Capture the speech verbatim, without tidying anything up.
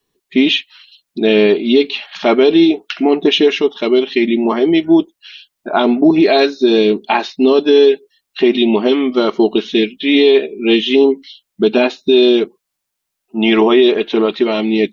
پیش یک خبری منتشر شد، خبر خیلی مهمی بود، انبوهی از اسناد خیلی مهم و فوق سری رژیم به دست نیروهای اطلاعاتی و امنیتی